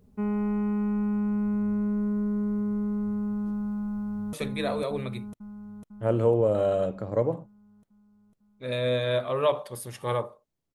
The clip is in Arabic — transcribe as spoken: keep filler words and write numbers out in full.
كبيرة قوي اول ما جيت. هل هو كهربا؟ آه قربت بس مش كهرباء.